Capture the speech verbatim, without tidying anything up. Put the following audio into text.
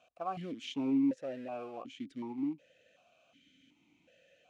Can I explain that I know what she told me?